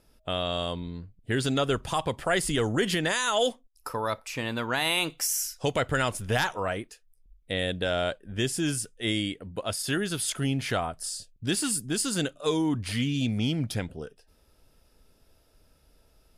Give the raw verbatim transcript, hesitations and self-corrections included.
Um, here's another Papa Pricey original. Corruption in the ranks. Hope I pronounced that right. And uh, this is a a series of screenshots. This is this is an O G meme template.